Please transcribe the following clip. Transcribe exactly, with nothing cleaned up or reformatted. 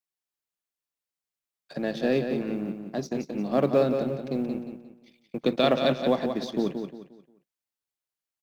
أنا شايف إن حاسس إن النهاردة أنت ممكن ممكن تعرف ألف واحد بسهولة.